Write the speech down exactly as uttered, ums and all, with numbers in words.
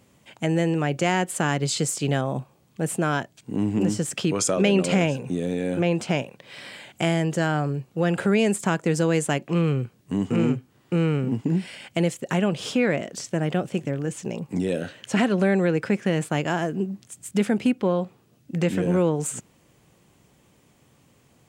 And then my dad's side is just, you know, let's not, mm-hmm. let's just keep, maintain, yeah, yeah. maintain. And um, when Koreans talk, there's always like, mm, mm-hmm. mm, mm. Mm-hmm. And if I don't hear it, then I don't think they're listening. Yeah. So I had to learn really quickly. It's like, uh, it's different people, different yeah. rules.